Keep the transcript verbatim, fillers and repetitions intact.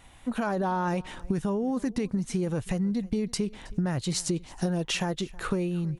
cried I, with all the dignity of offended beauty, majesty, and a tragic queen.